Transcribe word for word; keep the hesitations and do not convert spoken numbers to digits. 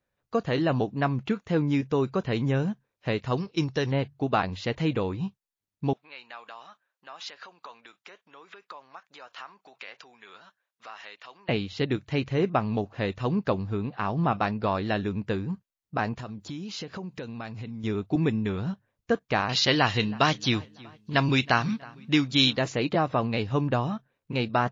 Có thể là một năm trước theo như tôi có thể nhớ, hệ thống Internet của bạn sẽ thay đổi. Một ngày nào đó, nó sẽ không còn được kết nối với con mắt do thám của kẻ thù nữa, và hệ thống này sẽ được thay thế bằng một hệ thống cộng hưởng ảo mà bạn gọi là lượng tử. Bạn thậm chí sẽ không cần màn hình nhựa của mình nữa, tất cả sẽ là hình ba chiều. năm mươi tám. Điều gì đã xảy ra vào ngày hôm đó, ngày ba